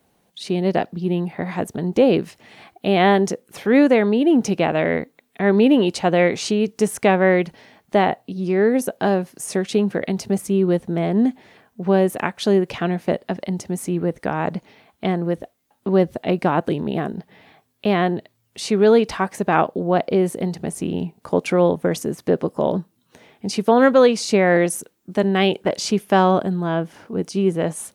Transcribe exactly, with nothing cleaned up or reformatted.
She ended up meeting her husband, Dave. And through their meeting together, or meeting each other, she discovered that years of searching for intimacy with men was actually the counterfeit of intimacy with God and with with a godly man. And she really talks about what is intimacy, cultural versus biblical. And she vulnerably shares the night that she fell in love with Jesus